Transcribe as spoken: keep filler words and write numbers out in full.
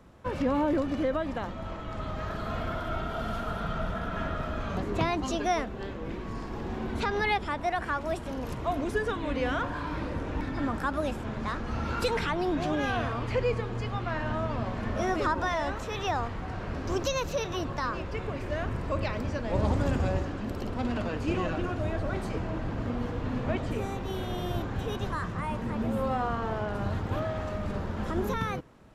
야, 여기 대박이다. 저는 지금 선물을 받으러 가고 있습니다. 어, 무슨 선물이야? 한번 가보겠습니다. 지금 가는 중이에요. 트리 좀 찍어봐요. 이거 봐봐요, 트리요. 무지개 트리 있다. 찍고 있어요? 거기 아니잖아요. 어, 카메라 가야지. 카메라 가야지. 뒤로, 뒤로 돌려서 옳지. 옳지. 트리, 트리가 아예 가렸어. 우와. 감사.